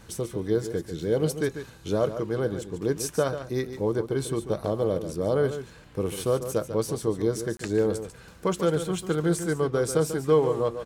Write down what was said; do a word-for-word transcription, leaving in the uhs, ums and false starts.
Srpskog genske književnosti, Žarko Milenić, publicista i ovdje prisutna Amela Rizvarović, profesorica bosanskog genske književnosti. Poštovani slušatelji, mislimo da je sasvim dovoljno